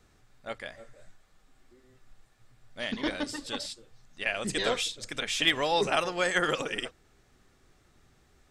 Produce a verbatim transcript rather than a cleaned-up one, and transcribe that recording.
Okay. Man, you guys just yeah. Let's get yep. those let's get those shitty rolls out of the way early.